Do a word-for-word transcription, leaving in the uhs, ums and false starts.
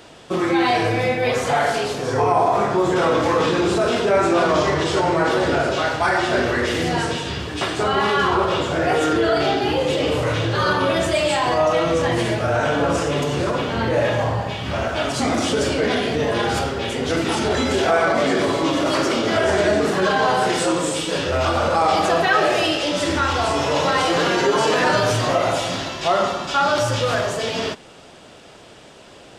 Right, very, very selfish. Oh, it goes down the world. It does not show my my vibration. Wow, that's really amazing. Um, what is a uh, ten percent? It's a foundry in Chicago by uh, Carlos Carlos Segura is the name.